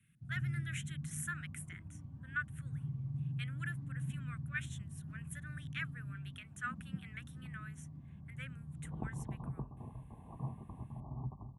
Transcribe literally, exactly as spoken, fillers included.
Levin understood to some extent, but not fully, and would have put a few more questions when suddenly everyone began talking and making a noise, and they moved towards the big room.